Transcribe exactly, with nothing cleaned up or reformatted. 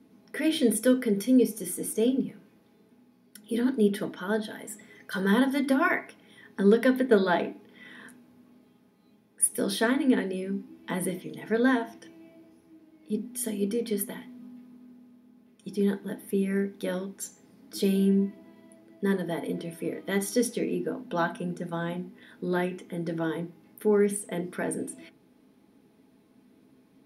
Creation still continues to sustain you. You don't need to apologize. Come out of the dark and look up at the light, still shining on you as if you never left. You, so you do just that. You do not let fear, guilt, shame, none of that interfere. That's just your ego blocking divine light and divine force and presence.